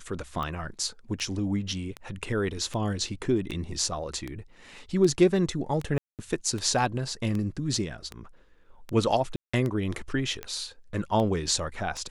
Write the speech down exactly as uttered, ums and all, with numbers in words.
for the fine arts, which Luigi had carried as far as he could in his solitude. He was given to alternate fits of sadness and enthusiasm, was often angry and capricious, and always sarcastic.